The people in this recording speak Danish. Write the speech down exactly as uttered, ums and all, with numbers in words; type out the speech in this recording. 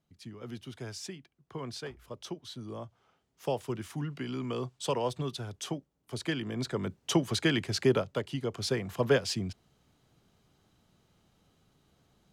At hvis du skal have set på en sag fra to sider, for at få det fulde billede med, så er du også nødt til at have to forskellige mennesker med to forskellige kasketter, der kigger på sagen fra hver sin.